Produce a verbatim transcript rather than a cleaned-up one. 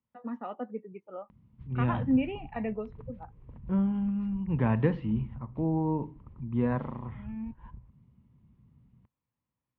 masa otot gitu-gitu loh. Kakak Iya. sendiri ada goals gitu nggak? Mmm, nggak ada sih. Aku biar Mmm.